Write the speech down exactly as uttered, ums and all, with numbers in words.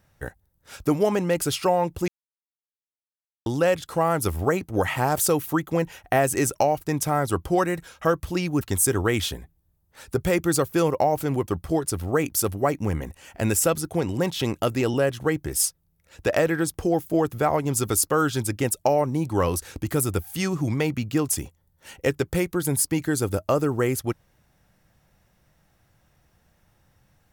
The woman makes a strong plea. Alleged crimes of rape were half so frequent as is oftentimes reported, her plea with consideration. The papers are filled often with reports of rapes of white women and the subsequent lynching of the alleged rapists. The editors pour forth volumes of aspersions against all Negroes because of the few who may be guilty. If the papers and speakers of the other race would